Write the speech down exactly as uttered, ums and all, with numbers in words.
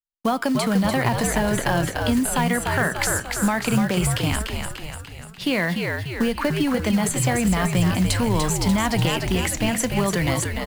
Welcome, Welcome to another to episode, episode of Insider, Insider Perks, Perks Marketing, Marketing Basecamp. Here, we equip you with the necessary mapping and tools to navigate the expansive wilderness